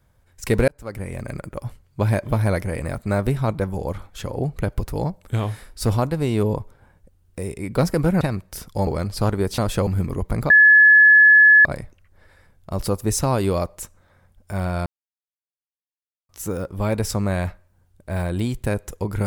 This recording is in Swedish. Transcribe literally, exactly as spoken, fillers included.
Ska jag berätta vad grejen är nu då? Vad, he- vad hela grejen är att när vi hade vår show, Preppo två, ja. så hade vi ju i ganska början skämt om en, så hade vi ett show om humorgruppen Kaj. Alltså att vi sa ju att, uh, att vad är det som är uh, litet och grönt